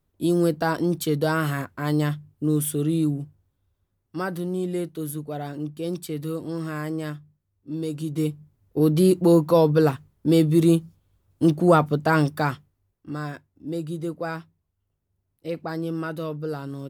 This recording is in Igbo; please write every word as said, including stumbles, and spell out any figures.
inweta nchedo aha anya n'usoro iwu. Mmadụ niile tozukwara nke nchedo nha anya mmegide ụdị ikpe oke ọbụla mebiri nkwuwapụta nke a ma megidekwa ịkpanye mmadụ ọbụla n'ụdị